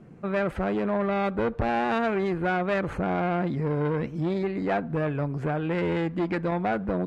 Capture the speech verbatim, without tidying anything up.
Versailles, non là de Paris à Versailles, il y a de longues allées, digue dans ma dent.